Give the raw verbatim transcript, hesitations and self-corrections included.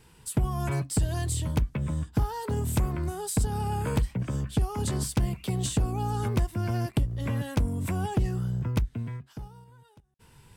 Just want attention. I knew from the start. You're just making sure I'm never getting over you.